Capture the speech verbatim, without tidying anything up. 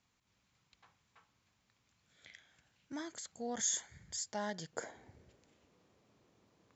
макс корж стадик